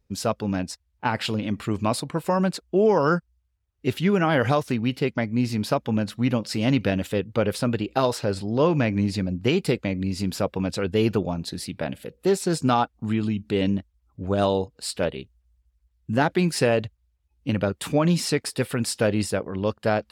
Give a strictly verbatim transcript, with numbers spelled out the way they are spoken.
supplements actually improve muscle performance. Or if you and I are healthy, we take magnesium supplements, we don't see any benefit. But if somebody else has low magnesium and they take magnesium supplements, are they the ones who see benefit? This has not really been well studied. That being said, in about twenty-six different studies that were looked at